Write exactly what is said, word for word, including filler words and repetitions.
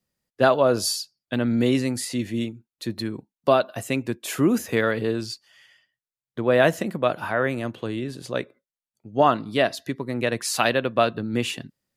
That was an amazing C V to do. But I think the truth here is the way I think about hiring employees is like, one, yes, people can get excited about the mission.